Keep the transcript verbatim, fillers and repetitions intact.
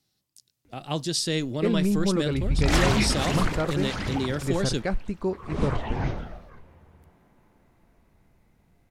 I'll just say one of my first mentors himself in the, in the Air Force.